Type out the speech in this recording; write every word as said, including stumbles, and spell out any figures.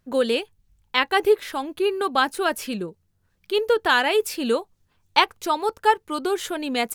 গোলে একাধিক সংকীর্ণ বাঁচোয়া ছিল, কিন্তু তারাই ছিল এক চমৎকার প্রদর্শনী ম্যাচে।